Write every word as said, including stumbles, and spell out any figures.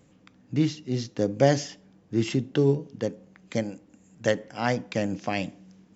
this is the best Risotto that can that I can find